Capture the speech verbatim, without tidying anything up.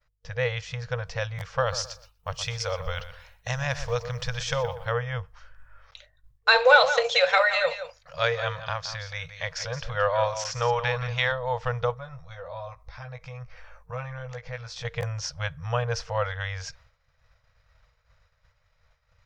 Today she's going to tell you first what she's all about. M F, welcome to the show. How are you? I'm well, thank you. How are you? I am absolutely excellent. We are all snowed in here over in Dublin. We are all panicking, running around like headless chickens with minus four degrees.